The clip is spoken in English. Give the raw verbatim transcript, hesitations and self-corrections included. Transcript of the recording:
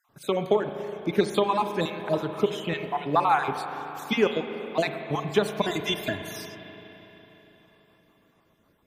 It's so important because so often as a Christian, our lives feel like we're just playing defense.